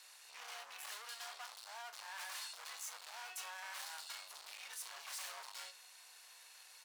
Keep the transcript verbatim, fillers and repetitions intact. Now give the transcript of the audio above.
But it's about time for me to tell you so.